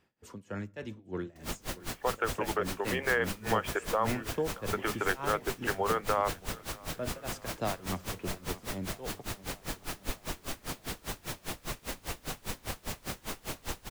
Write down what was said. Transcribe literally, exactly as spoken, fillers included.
funzionalità di Google Lens. Foarte plăcut pentru mine, mă așteptam să fiu selecționat în primul rând, dar basterà scattare una foto del documento